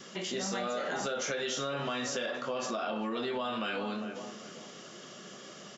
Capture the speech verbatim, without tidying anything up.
It's a, it's a traditional mindset cause like I would really want my own